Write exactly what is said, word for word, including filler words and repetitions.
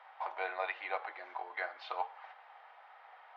put it in, let it heat up again, go again. So